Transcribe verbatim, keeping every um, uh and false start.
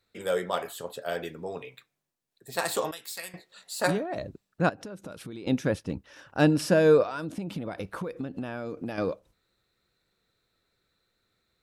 even though he might have shot it early in the morning. Does that sort of make sense? So, yeah, that does. That's really interesting. And so I'm thinking about equipment now. Now,